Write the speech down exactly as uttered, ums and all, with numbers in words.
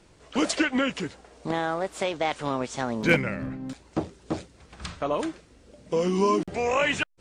Let's get naked. No, let's save that for when we're telling dinner. You. Hello? I love boys.